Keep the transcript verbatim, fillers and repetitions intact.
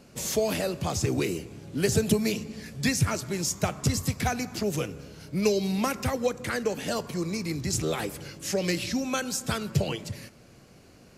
four helpers away. Listen to me. This has been statistically proven. No matter what kind of help you need in this life, from a human standpoint,